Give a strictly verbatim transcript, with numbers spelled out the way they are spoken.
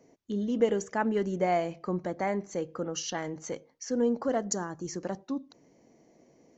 Il libero scambio di idee, competenze e conoscenze sono incoraggiati soprattutto